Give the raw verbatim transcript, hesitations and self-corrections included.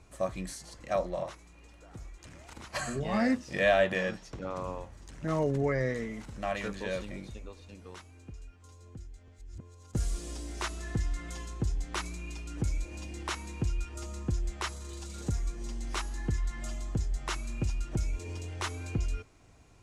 fucking outlaw. What? Yeah, I did. No. No way. Not even Triple, joking. Single, single, single.